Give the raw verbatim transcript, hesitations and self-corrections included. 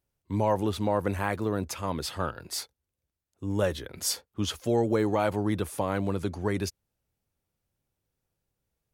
Marvelous Marvin Hagler and Thomas Hearns. Legends, whose four-way rivalry defined one of the greatest